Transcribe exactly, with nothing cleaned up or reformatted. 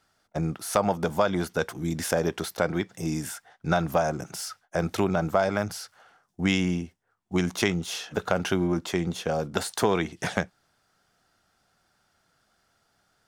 And some of the values that we decided to stand with is nonviolence. And through nonviolence, we will change the country, we will change uh, the story.